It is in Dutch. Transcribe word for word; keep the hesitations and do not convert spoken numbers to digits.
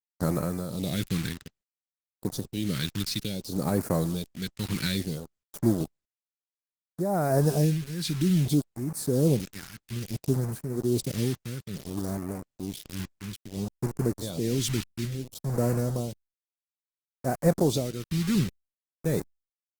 aan, aan, aan de iPhone denken. Op zich prima uit, het ziet eruit als een iPhone met, met nog een eigen smoel. Ja, en, en ze doen natuurlijk iets, hè, want ja, kinderen misschien voor de eerste oog, hè, van oh, la, la, dus, dus, een beetje ja. speels, een beetje dingen bijna, maar ja, Apple zou dat niet doen. Nee.